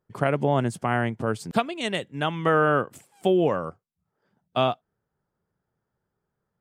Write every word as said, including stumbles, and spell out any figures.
Incredible and inspiring person. Coming in at number four, uh,